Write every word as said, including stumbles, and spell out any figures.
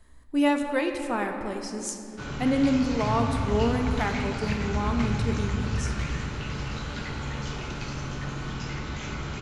We have great fireplaces, and in them the logs roar and crackle during the long winter evenings.